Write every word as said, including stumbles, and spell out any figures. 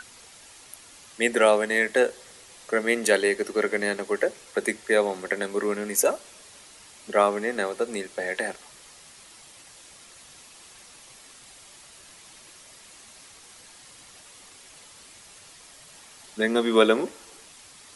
මේ ද්‍රාවණයට ක්‍රමෙන් ජලය එකතු කරගෙන යනකොට ප්‍රතික්‍රියාව වමට නැඹුරු වෙන නිසා ද්‍රාවණය නැවතත් නිල් පැහැයට හැරෙනවා. දැන් අපි බලමු